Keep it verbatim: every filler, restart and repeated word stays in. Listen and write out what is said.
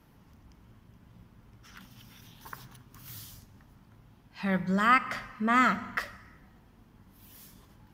Her black Mac.